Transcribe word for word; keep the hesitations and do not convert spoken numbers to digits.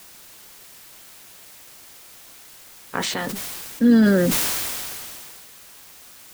爬山，嗯。